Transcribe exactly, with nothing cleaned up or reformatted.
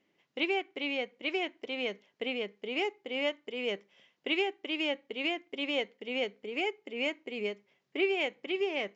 Привет, привет, привет, привет, привет, привет, привет, привет. Привет, привет, привет, привет, привет, привет, привет, привет. Привет, привет.